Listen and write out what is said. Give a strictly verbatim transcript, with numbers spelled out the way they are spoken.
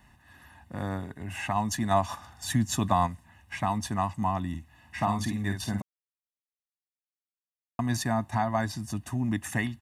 Äh, schauen Sie nach Südsudan, schauen Sie nach Mali, schauen Sie in die Zentrale. Wir haben es ja teilweise zu tun mit Feldern.